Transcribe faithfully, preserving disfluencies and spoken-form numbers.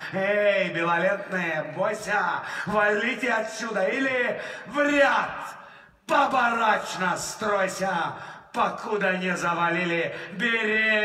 Эй, белолентные, бойся, валите отсюда или в ряд побарачно стройся, покуда не завалили берег.